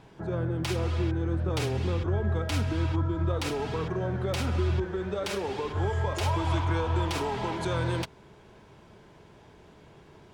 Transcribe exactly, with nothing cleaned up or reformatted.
Тянем пятки, нерасторопно, громко. Бей бубен до гроба, громко. Бей бубен до гроба, гопа. По секретным тропам тянем.